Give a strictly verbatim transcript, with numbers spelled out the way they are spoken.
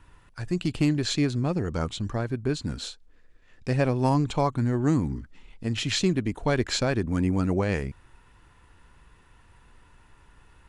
I think he came to see his mother about some private business. They had a long talk in her room, and she seemed to be quite excited when he went away.